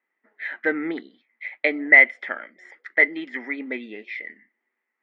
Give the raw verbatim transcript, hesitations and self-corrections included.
The me, in meds terms, that needs remediation.